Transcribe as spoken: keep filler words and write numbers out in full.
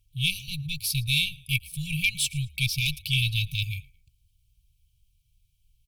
यह लगभग सदैव एक फोरहैंड स्ट्रोक के साथ किया जाता है।